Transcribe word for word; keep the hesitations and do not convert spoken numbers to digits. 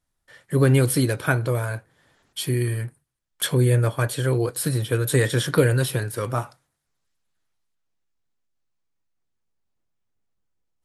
如果你有自己的判断去抽烟的话，其实我自己觉得这也只是个人的选择吧。